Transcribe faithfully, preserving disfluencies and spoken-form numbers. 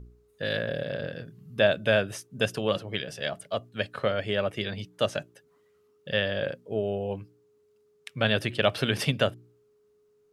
eh, det, det, det stora som skiljer sig, att, att Växjö hela tiden hittar sätt. Eh, och, men jag tycker absolut inte att